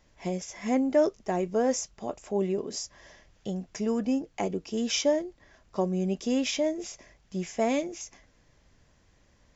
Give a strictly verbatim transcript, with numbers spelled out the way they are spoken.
has handled diverse portfolios, including education, communications, defence,